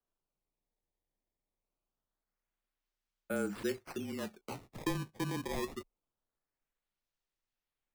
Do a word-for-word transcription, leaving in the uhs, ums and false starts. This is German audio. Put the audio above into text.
Äh, sechzehnhundertfünfunddreißig.